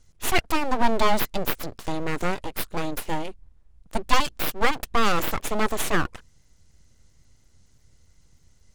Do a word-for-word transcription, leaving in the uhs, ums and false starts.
"Shut down the windows instantly, Mother," exclaimed Sue. "The gates won't bear such another shock."